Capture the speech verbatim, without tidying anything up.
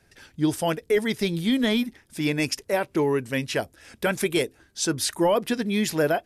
You'll find everything you need for your next outdoor adventure. Don't forget, subscribe to the newsletter